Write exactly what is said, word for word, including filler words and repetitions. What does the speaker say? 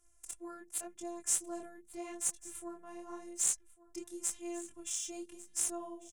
Word subjects lettered danced before my eyes. Dickie's hand was shaking so.